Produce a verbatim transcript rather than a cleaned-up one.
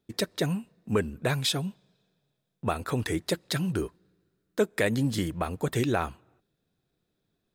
chắc chắn mình đang sống. Bạn không thể chắc chắn được tất cả những gì bạn có thể làm.